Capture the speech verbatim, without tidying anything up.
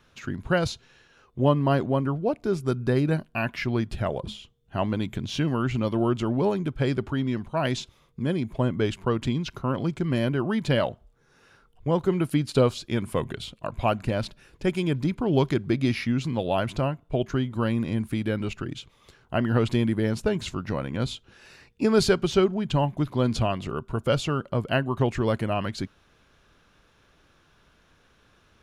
Mainstream press, one might wonder, what does the data actually tell us? How many consumers, in other words, are willing to pay the premium price many plant-based proteins currently command at retail? Welcome to Feedstuffs in Focus, our podcast taking a deeper look at big issues in the livestock, poultry, grain, and feed industries. I'm your host, Andy Vance. Thanks for joining us. In this episode, we talk with Glenn Tonser, a professor of agricultural economics.